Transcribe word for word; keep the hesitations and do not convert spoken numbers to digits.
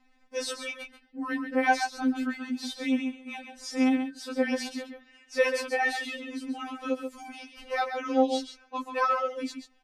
This week, we're in the vast country in Spain and San Sebastian. San Sebastian is one of the foodie capitals of not only